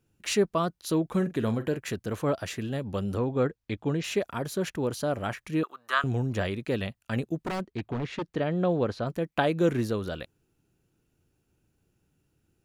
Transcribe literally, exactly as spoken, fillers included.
एकशे पांच चौखण किलोमीटर क्षेत्रफळ आशिल्लें बंधवगड एकुणीसशें आडसश्ट वर्सा राश्ट्रीय उद्यान म्हूण जाहीर केलें आनी उपरांत एकुणीसशें त्र्याण्णव वर्सा तें टायगर रिझर्व्ह जालें.